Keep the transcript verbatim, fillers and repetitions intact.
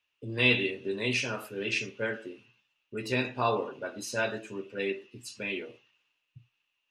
In May, the National Federation Party retained power but decided to replace its mayor.